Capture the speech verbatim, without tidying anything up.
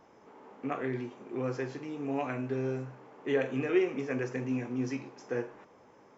not really it was actually more under ya in a way misunderstanding ah music style